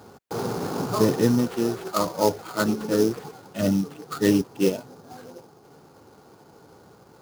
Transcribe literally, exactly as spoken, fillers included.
The images are of hunters and prey deer.